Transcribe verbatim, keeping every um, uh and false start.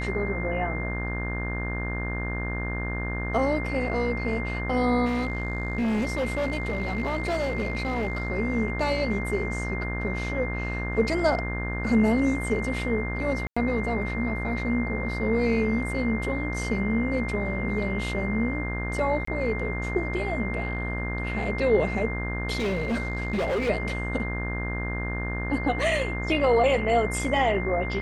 是多种多样的。OK OK，嗯，你所说的那种阳光照在脸上，我可以大约理解一些，可可是我真的很难理解，就是因为从来没有在我身上发生过所谓一见钟情那种眼神交汇的触电感，还对我还挺遥远的。这个我也没有期待过，只